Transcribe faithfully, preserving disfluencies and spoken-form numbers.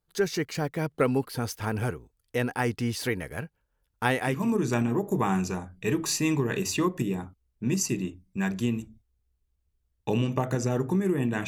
उच्च शिक्षाका प्रमुख संस्थानहरू NIT Srinagar, IIT niho mu ruzano rw'okubanza erukusingura Ethiopia, Misiri na Guinea. Omu mpaka za rukumi rwenda